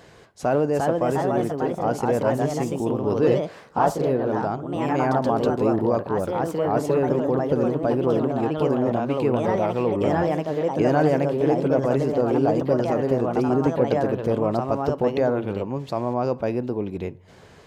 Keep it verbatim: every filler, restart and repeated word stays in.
சர்வதேச பரிசு குறித்து ஆசிரியர் ரஞ்சித் சிங் கூறும்போது, ஆசிரியர்கள் தான் உண்மையான மாற்றத்தை உருவாக்குவார்கள். ஆசிரியர்கள் கொடுப்பதிலும் பகிர்வதிலும் எப்போதுமே நம்பிக்கை கொண்டவர்கள் உள்ளனர். இதனால் எனக்கு கிடைத்துள்ள பரிசு தொகையில் ஐம்பது சதவீதத்தை இறுதிக்கட்டத்துக்கு தேர்வான பத்து போட்டியாளர்களிடமும் சமமாக பகிர்ந்து கொள்கிறேன்.